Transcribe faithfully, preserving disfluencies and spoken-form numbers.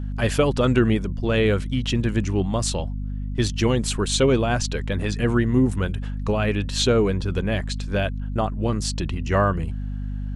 I felt under me the play of each individual muscle. His joints were so elastic and his every movement glided so into the next that not once did he jar me.